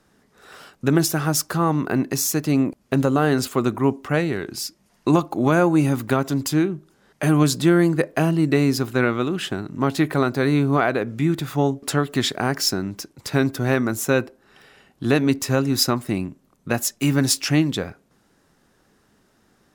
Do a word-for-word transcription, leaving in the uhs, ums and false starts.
The minister has come and is sitting in the lines for the group prayers. Look where we have gotten to. It was during the early days of the revolution. Martir Kalantari, who had a beautiful Turkish accent, turned to him and said, "Let me tell you something that's even stranger.